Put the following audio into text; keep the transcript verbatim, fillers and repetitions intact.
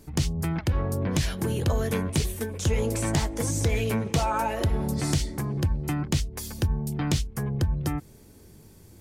We ordered different drinks at the same bars.